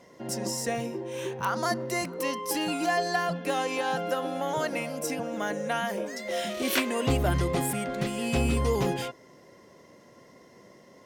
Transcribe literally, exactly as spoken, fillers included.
to say I'm addicted to your love, girl. You're the morning to my night. If you no leave, I no go fit leave. Oh.